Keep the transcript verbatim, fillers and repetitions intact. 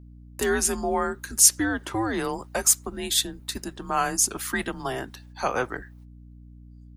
There is a more conspiratorial explanation to the demise of Freedomland, however.